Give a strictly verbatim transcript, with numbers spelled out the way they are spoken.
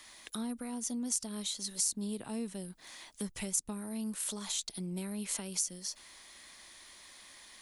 Eyebrows and moustaches were smeared over the perspiring, flushed and merry faces.